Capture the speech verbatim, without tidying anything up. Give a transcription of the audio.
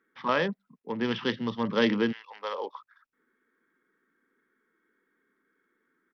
frei und dementsprechend muss man drei gewinnen, um dann auch